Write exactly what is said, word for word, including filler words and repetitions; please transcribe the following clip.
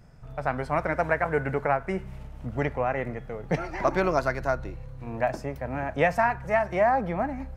Pas sampai sana ternyata mereka udah duduk rapi, gue dikeluarin gitu. Tapi lu nggak sakit hati? Enggak sih, karena ya sak, ya, ya gimana ya?